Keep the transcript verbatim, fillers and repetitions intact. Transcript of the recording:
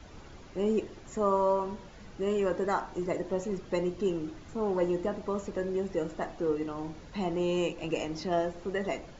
then you, so then you will turn out it's like the person is panicking. So when you tell people certain news, they'll start to, you know, panic and get anxious. So that's like